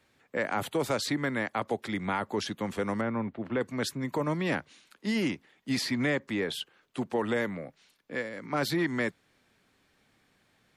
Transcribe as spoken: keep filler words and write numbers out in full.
Ε, αυτό θα σήμαινε αποκλιμάκωση των φαινομένων που βλέπουμε στην οικονομία, ή οι συνέπειες του πολέμου ε, μαζί με